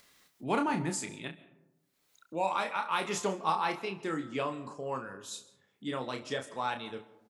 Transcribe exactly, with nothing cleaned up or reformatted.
What am I missing, Ian? Well, I, I just don't. I think they're young corners, you know, like Jeff Gladney, the